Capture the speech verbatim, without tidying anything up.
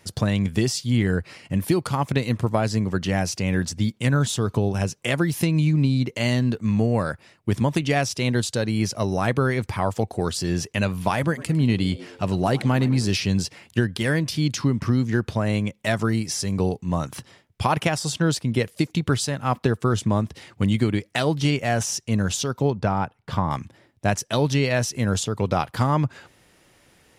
playing this year and feel confident improvising over jazz standards, the Inner Circle has everything you need and more. With monthly jazz standard studies, a library of powerful courses, and a vibrant community of like-minded musicians, you're guaranteed to improve your playing every single month. Podcast listeners can get fifty percent off their first month when you go to L J S inner circle dot com. That's L J S inner circle dot com.